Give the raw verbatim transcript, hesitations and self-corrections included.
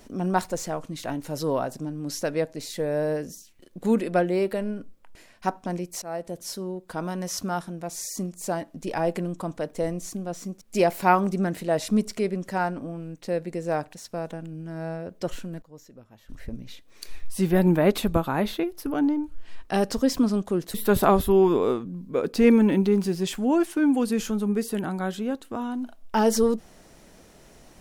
man macht das ja auch nicht einfach so. Also man muss da wirklich äh, gut überlegen, hat man die Zeit dazu, kann man es machen, was sind die eigenen Kompetenzen, was sind die Erfahrungen, die man vielleicht mitgeben kann. Und äh, wie gesagt, das war dann äh, doch schon eine große Überraschung für mich. Sie werden welche Bereiche jetzt übernehmen? Äh, Tourismus und Kultur. Ist das auch so äh, Themen, in denen Sie sich wohlfühlen, wo Sie schon so ein bisschen engagiert waren? Also